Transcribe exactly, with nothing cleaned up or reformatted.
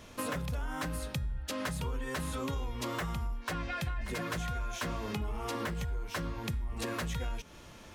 Танцы сводит с ума. Девочка шаурма, девочка